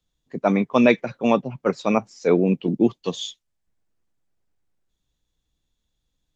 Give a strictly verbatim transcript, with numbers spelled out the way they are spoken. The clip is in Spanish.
que también conectas con otras personas según tus gustos.